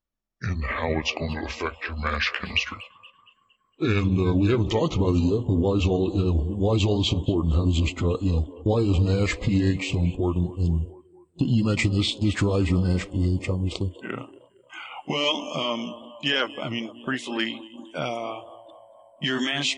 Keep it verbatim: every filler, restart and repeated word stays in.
and how it's going to affect your MASH chemistry. And uh, we haven't talked about it yet, but why is all you know, why is all this important? How does this drive? You know, why is MASH pH so important? And you mentioned this this drives your MASH pH, obviously. Yeah. Well, um, yeah. I mean, briefly, uh, your MASH